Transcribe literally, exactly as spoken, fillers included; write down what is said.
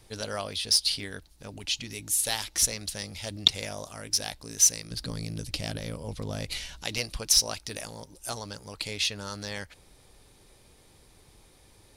that are always just here, which do the exact same thing. Head and tail are exactly the same as going into the C A D A overlay. I didn't put selected ele element location on there.